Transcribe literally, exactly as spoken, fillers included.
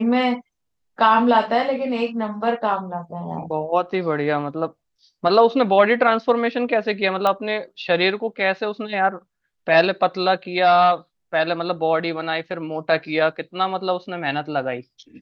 में काम लाता है, लेकिन एक नंबर काम लाता है यार। बहुत ही बढ़िया। मतलब मतलब उसने बॉडी ट्रांसफॉर्मेशन कैसे किया, मतलब अपने शरीर को कैसे उसने यार पहले पतला किया, पहले मतलब बॉडी बनाई फिर मोटा किया, कितना मतलब उसने मेहनत लगाई।